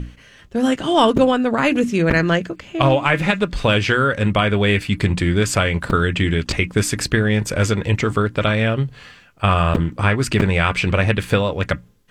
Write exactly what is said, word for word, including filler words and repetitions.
They're like, oh, I'll go on the ride with you. And I'm like, okay. Oh, I've had the pleasure. And by the way, if you can do this, I encourage you to take this experience as an introvert that I am. Um, I was given the option, but I had to fill out like a